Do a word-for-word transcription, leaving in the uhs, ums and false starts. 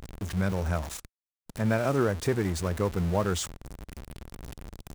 mental health, and that other activities like open water